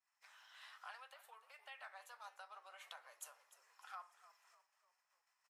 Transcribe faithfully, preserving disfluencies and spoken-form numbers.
आणि मग ते फोडणीत नाही टाकायचं, भाताबरोबरच टाकायचं. हा